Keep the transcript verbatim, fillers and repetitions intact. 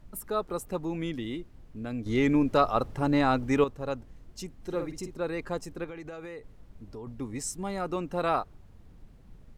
Alaska ಪ್ರಸ್ಥಭೂಮಿಲಿ ನಂಗೆ ಏನು ಅಂತ ಅರ್ಥನೇ ಆಗ್ದಿರೋ ಥರದ್ ಚಿತ್ರ ವಿಚಿತ್ರ ರೇಖಾಚಿತ್ರಗಳಿದಾವೆ. ದೊಡ್ಡ ವಿಸ್ಮಯ ಅದೊಂಥರ.